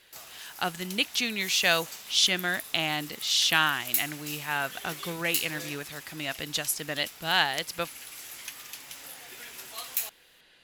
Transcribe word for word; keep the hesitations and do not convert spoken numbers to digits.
of the Nick Junior show, Shimmer and Shine. And we have a great interview with her coming up in just a minute. But before